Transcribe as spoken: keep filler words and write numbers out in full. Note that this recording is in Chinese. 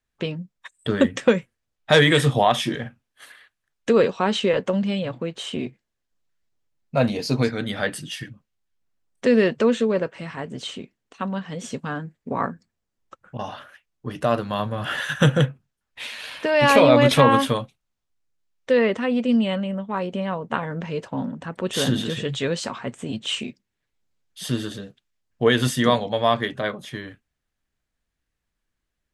冰。对，对还有一个是滑雪，对，滑雪冬天也会去。那你也是会和女孩子去吗？对对，都是为了陪孩子去，他们很喜欢玩儿。哇，伟大的妈妈，对啊，因不错啊，不为他错不错，对他一定年龄的话，一定要有大人陪同，他不准就是是是是只有小孩自己去。是是是，我也是希望我对，妈妈可以带我去